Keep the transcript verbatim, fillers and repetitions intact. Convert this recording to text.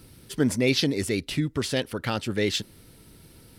Sportsman's Nation is a two percent for conservation.